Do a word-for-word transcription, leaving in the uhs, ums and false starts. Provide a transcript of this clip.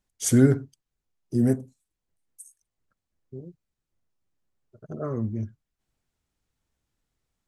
Ceux, ils mettent. Ah, ok.